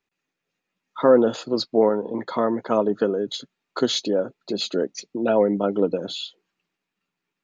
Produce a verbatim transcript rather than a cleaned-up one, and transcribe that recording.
Harnath was born in Karmakali village, Kushtia district, now in Bangladesh.